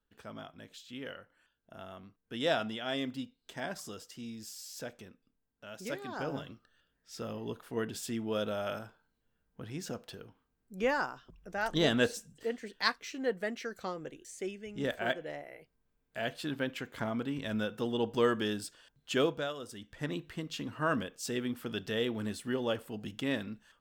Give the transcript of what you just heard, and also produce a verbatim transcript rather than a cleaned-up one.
come out next year. Um, but yeah, on the I M D B cast list, he's second, uh, second yeah. billing. So look forward to see what uh, what he's up to. Yeah, that yeah, and that's inter- action adventure comedy, saving yeah, for a- the day. Action adventure comedy, and the the little blurb is: Joe Bell is a penny pinching hermit, saving for the day when his real life will begin.